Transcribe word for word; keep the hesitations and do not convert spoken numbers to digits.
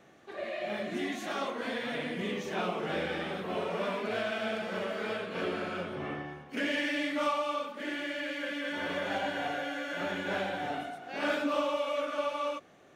And he shall reign, he shall reign forever and ever. King of kings and Lord of